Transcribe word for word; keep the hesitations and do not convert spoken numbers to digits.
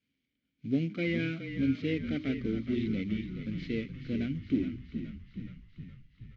बंकाया मोनसे काटाखौ बुजिनायनि मोनसे गोनां टुल